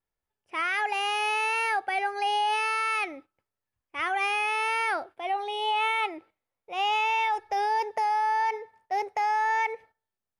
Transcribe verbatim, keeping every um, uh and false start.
เช้าแล้วไปโรงเรียนเช้าแล้วไปโรงเรียนเร็วตื่นตื่นตื่นตื่น